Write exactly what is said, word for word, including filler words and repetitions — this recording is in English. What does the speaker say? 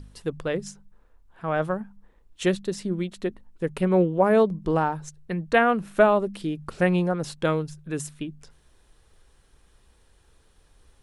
to the place. However, just as he reached it, there came a wild blast, and down fell the key, clanging on the stones at his feet.